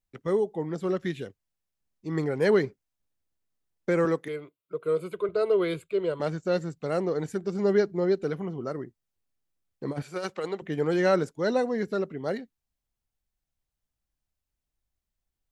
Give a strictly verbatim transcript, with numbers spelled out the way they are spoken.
el juego con una sola ficha. Y me engrané, güey. Pero lo que, lo que no te estoy contando, güey, es que mi mamá se estaba desesperando. En ese entonces no había, no había teléfono celular, güey. Mi mamá se estaba esperando porque yo no llegaba a la escuela, güey, yo estaba en la primaria.